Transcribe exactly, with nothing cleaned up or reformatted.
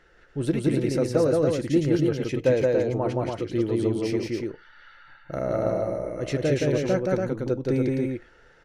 У зрителей не создалось впечатление, что читаешь по бумажке, что ты его заучил. А читаешь его так, как будто ты